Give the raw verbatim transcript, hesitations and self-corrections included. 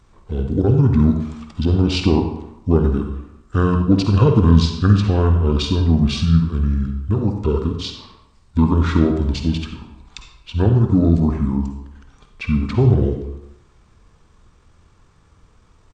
Uh, but what I'm going to do is I'm going to start running it. And what's going to happen is anytime I send or receive any network packets, they're going to show up in this list here. So now I'm going to go over here to terminal,